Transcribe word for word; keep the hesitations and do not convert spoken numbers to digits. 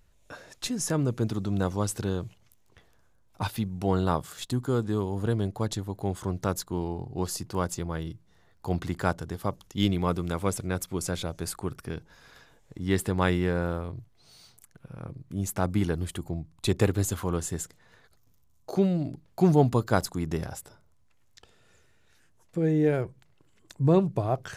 Ce înseamnă pentru dumneavoastră a fi bolnav? Știu că de o vreme încoace vă confruntați cu o situație mai complicată. De fapt, inima dumneavoastră, ne-ați spus așa pe scurt, că este mai uh, uh, instabilă, nu știu cum, ce termen să folosesc. Cum, cum vă împăcați cu ideea asta? Păi, mă împac